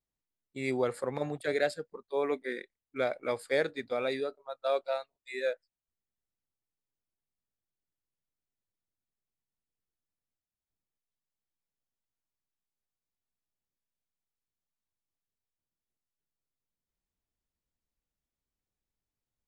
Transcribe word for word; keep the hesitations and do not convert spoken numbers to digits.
Y de igual forma, muchas gracias por todo lo que, la, la oferta y toda la ayuda que me has dado acá dando ideas.